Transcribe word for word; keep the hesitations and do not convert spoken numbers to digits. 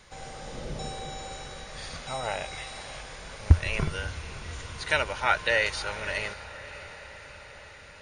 Alright, I'm going to aim the, it's kind of a hot day, so I'm going to aim